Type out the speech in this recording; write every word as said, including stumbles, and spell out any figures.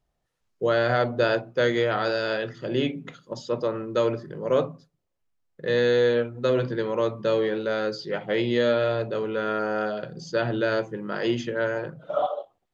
وهبدأ أتجه على الخليج، خاصة دولة الإمارات. آه، دولة الإمارات دولة سياحية، دولة سهلة في المعيشة،